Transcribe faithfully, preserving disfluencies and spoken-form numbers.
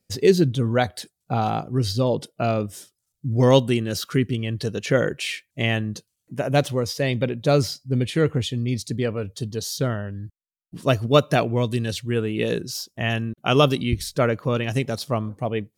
This is a direct uh, result of worldliness creeping into the church. And th- that's worth saying. But it does, the mature Christian needs to be able to discern like what that worldliness really is. And I love that you started quoting, I think that's from probably